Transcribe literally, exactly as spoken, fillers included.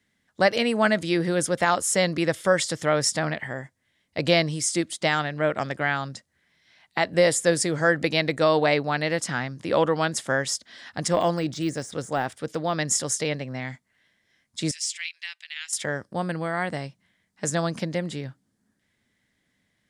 Let any one of you who is without sin be the first to throw a stone at her." Again he stooped down and wrote on the ground. At this, those who heard began to go away one at a time, the older ones first, until only Jesus was left, with the woman still standing there. Jesus straightened up and asked her, "Woman, where are they? Has no one condemned you?"